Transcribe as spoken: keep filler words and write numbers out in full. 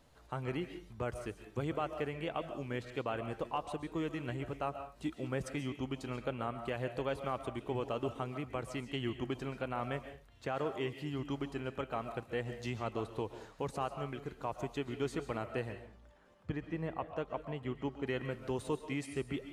Hungary birds. वही बात करेंगे अब उमेश के बारे में। तो आप सभी को यदि नहीं पता कि उमेश के यूट्यूब चैनल का नाम क्या है तो गाइस मैं आप सभी को बता दूं, हंगरी बर्ड्स इनके यूट्यूब चैनल का नाम है। चारों एक ही यूट्यूब चैनल पर काम करते हैं, जी हाँ दोस्तों, और साथ में मिलकर काफ़ी अच्छे वीडियो से बनाते हैं। प्रीति ने अब तक अपने यूट्यूब करियर में दो सौ तीस से भी